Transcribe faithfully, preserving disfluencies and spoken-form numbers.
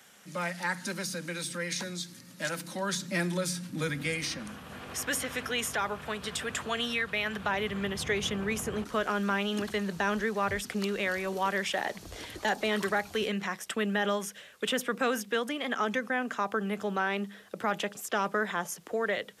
by activist administrations and, of course, endless litigation. Specifically, Stauber pointed to a twenty-year ban the Biden administration recently put on mining within the Boundary Waters Canoe Area watershed. That ban directly impacts Twin Metals, which has proposed building an underground copper nickel mine, a project Stauber has supported.